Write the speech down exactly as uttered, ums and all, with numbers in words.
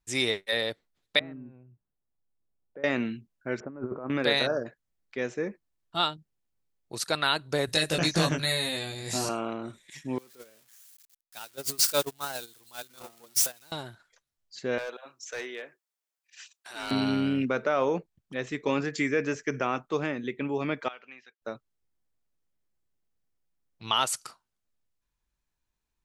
जी है। पेन। हम्म, पेन हर समय जुकाम में रहता पेन। है, कैसे? हाँ, उसका नाक बहता है तभी तो हमने हाँ, वो तो है। कागज उसका रुमाल, रुमाल में वो हाँ, पोंछता है ना। चलो सही है। हम्म, हाँ। बताओ, ऐसी कौन सी चीज है जिसके दांत तो हैं लेकिन वो हमें काट नहीं सकता? मास्क।